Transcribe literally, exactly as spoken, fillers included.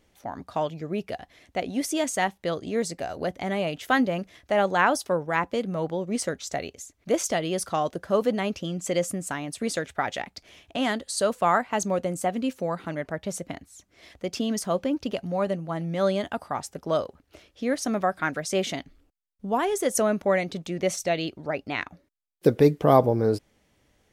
platform called Eureka that U C S F built years ago with N I H funding that allows for rapid mobile research studies. This study is called the COVID nineteen Citizen Science Research Project, and so far has more than seven thousand four hundred participants. The team is hoping to get more than one million across the globe. Here's some of our conversation. Why is it so important to do this study right now? The big problem is